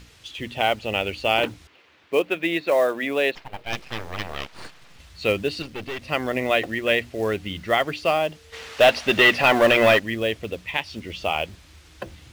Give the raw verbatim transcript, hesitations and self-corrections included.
There's two tabs on either side. Both of these are relays for the factory running lights. So this is the daytime running light relay for the driver's side. That's the daytime running light relay for the passenger side.